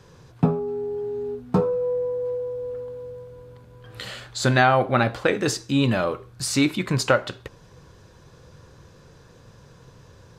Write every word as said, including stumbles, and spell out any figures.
So now when I play this E note, see if you can start to